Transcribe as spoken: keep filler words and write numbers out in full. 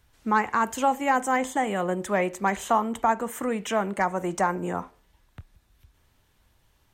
Mae adroddiadau lleol yn dweud mai llond bag o ffrwydron gafodd ei danio.